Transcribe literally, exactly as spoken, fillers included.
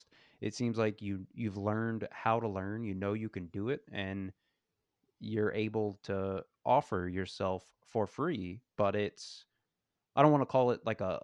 It seems like you you've learned how to learn, you know you can do it, and you're able to offer yourself for free, but it's I don't want to call it like a